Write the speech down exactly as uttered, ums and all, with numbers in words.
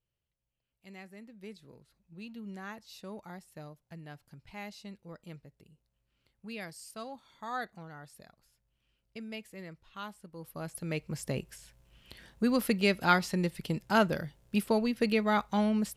And as individuals, we do not show ourselves enough compassion or empathy. We are so hard on ourselves. It makes it impossible for us to make mistakes. We will forgive our significant other before we forgive our own mistakes.